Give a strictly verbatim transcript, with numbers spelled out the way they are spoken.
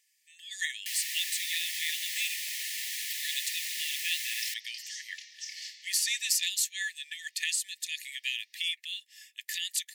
Orioles onto Yahweh Alameda. We're going to talk a lot about that as we go through here. We see this elsewhere in the Newer Testament talking about a people, a consecrated